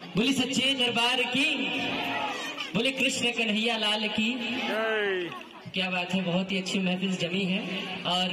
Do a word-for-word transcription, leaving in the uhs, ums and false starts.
बोली सच्चे दरबार की, बोले कृष्ण कन्हैया लाल की। क्या बात है, बहुत ही अच्छी महफिल जमी है। और